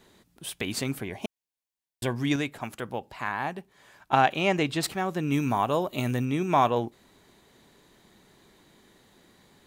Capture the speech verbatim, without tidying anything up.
spacing for your hand. It's a really comfortable pad. Uh, and they just came out with a new model, and the new model